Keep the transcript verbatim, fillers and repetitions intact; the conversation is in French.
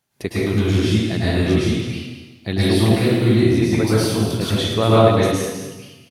technologie analogique, elles ont calculé des équations de trajectoire balistiques.